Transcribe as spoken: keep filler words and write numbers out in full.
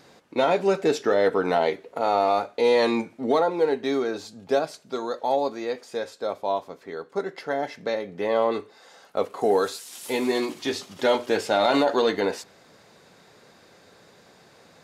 Now I've let this dry overnight, uh, and what I'm going to do is dust the, all of the excess stuff off of here. Put a trash bag down, of course, and then just dump this out. I'm not really going to